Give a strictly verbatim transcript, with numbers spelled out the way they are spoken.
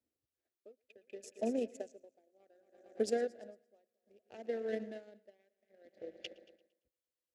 Both churches, only accessible by water, preserve and reflect the Adirondack heritage.